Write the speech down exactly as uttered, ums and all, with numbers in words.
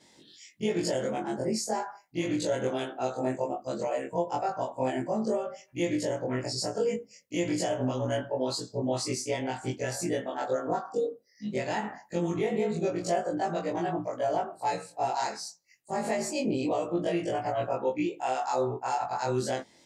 Dia bicara dengan antariksa, dia bicara dengan uh, command control apa command and control, dia bicara komunikasi satelit, dia bicara pembangunan pemosisian navigasi dan pengaturan waktu, hmm. ya kan? Kemudian dia juga bicara tentang bagaimana memperdalam Five uh, Eyes. Five Eyes ini walaupun tadi diterangkan oleh Pak Bobi uh, uh, apa Auzan